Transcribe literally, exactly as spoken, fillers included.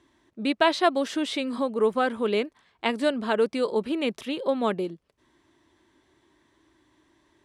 বিপাশা বসু সিংহ গ্রোভার হলেন একজন ভারতীয় অভিনেত্রী ও মডেল।